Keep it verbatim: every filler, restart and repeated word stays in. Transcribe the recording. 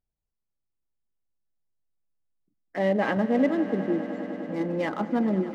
آآ لأ، أنا غالبًا في البيت، يعني أصلًا ال